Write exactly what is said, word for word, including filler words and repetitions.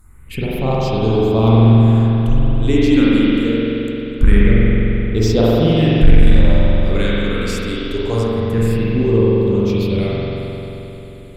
Ce la faccio, devo farlo. Tu leggi la Bibbia, prega, e se a fine preghiera avrai ancora l'istinto, cosa che ti assicuro che non ci sarà,